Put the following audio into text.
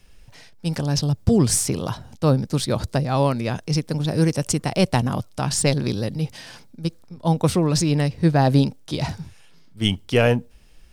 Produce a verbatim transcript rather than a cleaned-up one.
minkälaisella pulssilla toimitusjohtaja on. Ja, ja sitten kun sä yrität sitä etänä ottaa selville, niin onko sulla siinä hyvää vinkkiä? Vinkkiä en